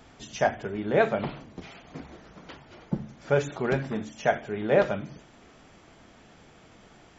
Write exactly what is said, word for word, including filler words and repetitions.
chapter eleven, First Corinthians chapter eleven,